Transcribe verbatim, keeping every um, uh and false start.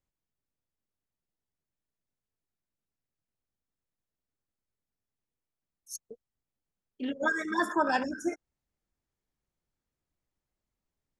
Y luego además por la noche,